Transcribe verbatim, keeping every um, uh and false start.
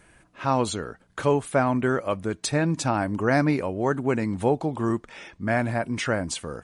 Hauser, co-founder of the ten-time Grammy Award-winning vocal group Manhattan Transfer.